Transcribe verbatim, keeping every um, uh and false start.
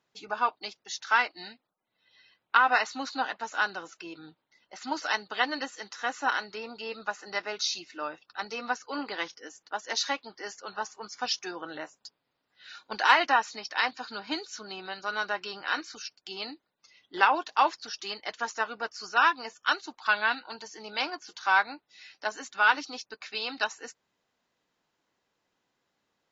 ich überhaupt nicht bestreiten, aber es muss noch etwas anderes geben. Es muss ein brennendes Interesse an dem geben, was in der Welt schiefläuft, an dem, was ungerecht ist, was erschreckend ist und was uns verstören lässt. Und all das nicht einfach nur hinzunehmen, sondern dagegen anzugehen, laut aufzustehen, etwas darüber zu sagen, es anzuprangern und es in die Menge zu tragen, das ist wahrlich nicht bequem, das ist